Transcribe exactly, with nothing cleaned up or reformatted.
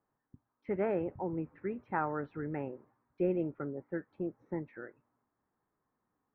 Today only three towers remain, dating from the thirteenth century.